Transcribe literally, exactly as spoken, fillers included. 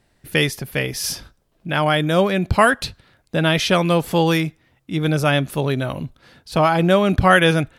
face to face. Now I know in part, then I shall know fully, even as I am fully known. So I know in part as in,